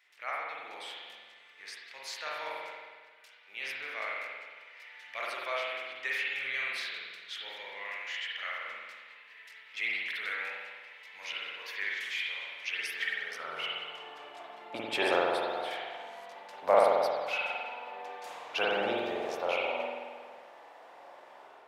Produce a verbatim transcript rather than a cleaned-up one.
Prawo do głosu jest podstawowym, niezbywalnym, bardzo ważnym i definiującym słowo wolność prawem, dzięki któremu możemy potwierdzić to, że jesteśmy niezależni. Idźcie zagłosować. Bardzo was proszę, żeby nigdy nie zdarzyło.